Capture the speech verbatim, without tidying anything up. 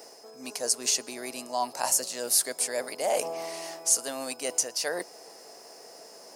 because we should be reading long passages of Scripture every day. So then when we get to church,